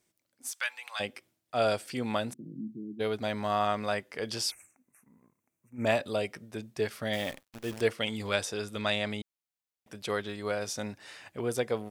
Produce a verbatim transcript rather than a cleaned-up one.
spending like a few months there with my mom. Like I just met like the different the different U S's, the Miami, the Georgia U S, and it was like a